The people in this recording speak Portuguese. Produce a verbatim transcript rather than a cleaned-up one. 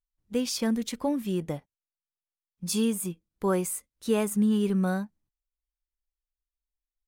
deixando-te com vida. Dize, pois, que és minha irmã.